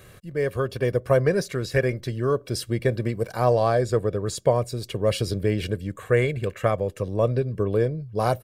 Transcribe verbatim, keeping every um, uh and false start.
You may have heard today the Prime Minister is heading to Europe this weekend to meet with allies over the responses to Russia's invasion of Ukraine. He'll travel to London, Berlin, Latvia,